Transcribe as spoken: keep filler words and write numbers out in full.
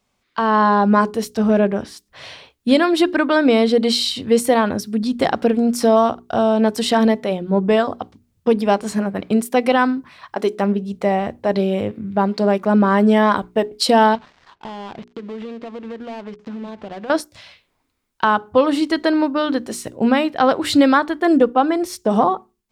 a máte z toho radost. Jenomže problém je, že když vy se ráno zbudíte a první, co, na co šáhnete, je mobil a podíváte se na ten Instagram a teď tam vidíte, tady vám to lajkla Máňa a Pepča a ještě Boženka odvedla a vy z toho máte radost. A položíte ten mobil, jdete se umýt, ale už nemáte ten dopamin z toho,